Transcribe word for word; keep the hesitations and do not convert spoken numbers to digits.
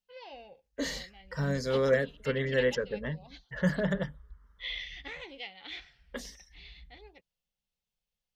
もう、何感情で取り乱れちゃってね。ああみたいな。なんか